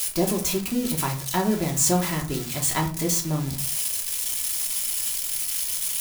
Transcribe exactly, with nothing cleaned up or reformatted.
Devil take me if I've ever been so happy as at this moment.